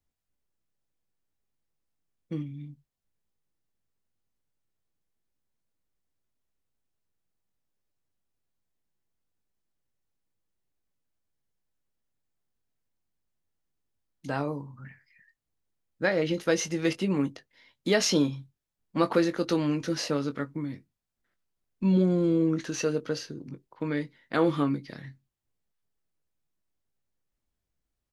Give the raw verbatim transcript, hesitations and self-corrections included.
Uhum. Da hora. Véi, a gente vai se divertir muito. E assim, uma coisa que eu tô muito ansiosa pra comer. Muito ansiosa pra su- comer. É um ramen, cara.